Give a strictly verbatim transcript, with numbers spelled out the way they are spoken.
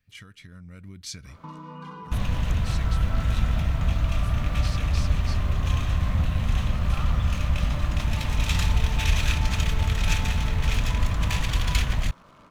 Church here in Redwood City.